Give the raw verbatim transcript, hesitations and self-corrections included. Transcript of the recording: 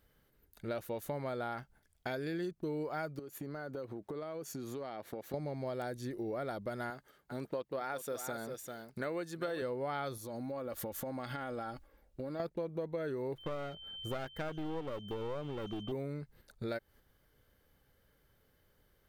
Le fɔfɔme la, alilikpowo ado sima de ʋukulawo si zɔa fɔfɔmemɔ la dzi o elabena ŋutɔtɔ asesẽ. Ne wodzi be yewoazɔ mɔ le fɔfɔme hã la, wonekpɔ gbɔ be yewoƒe zãkaɖiwo le dɔ wɔm le ɖoɖo ŋu le